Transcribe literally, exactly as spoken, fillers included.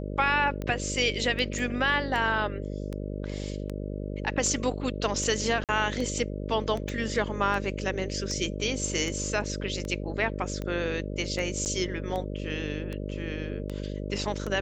pas passé, j'avais du mal à, à passer beaucoup de temps, c'est-à-dire à rester pendant plusieurs mois avec la même société. C'est ça ce que j'ai découvert parce que déjà ici, le monde du, du, des centres d'appel